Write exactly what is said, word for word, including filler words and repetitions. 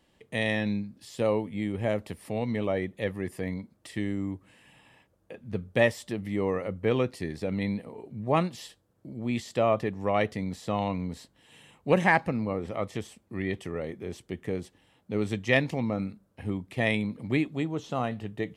And so you have to formulate everything to the best of your abilities. I mean, once we started writing songs, what happened was, I'll just reiterate this, because there was a gentleman who came, we, we were signed to Dick